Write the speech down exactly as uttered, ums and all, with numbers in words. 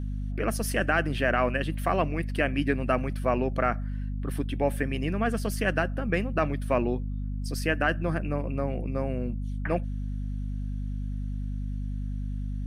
pela sociedade em geral, né? A gente fala muito que a mídia não dá muito valor para o futebol feminino, mas a sociedade também não dá muito valor. A sociedade não... não, não, não, não